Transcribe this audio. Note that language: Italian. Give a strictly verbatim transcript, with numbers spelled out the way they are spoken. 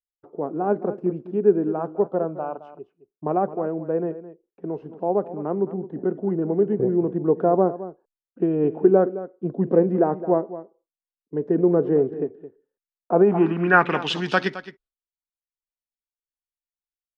l'altra ti richiede dell'acqua per andarci, ma l'acqua è un bene che non si trova, che non hanno tutti, per cui nel momento in cui uno ti bloccava eh, quella in cui prendi l'acqua mettendo un agente, avevi eliminato la possibilità che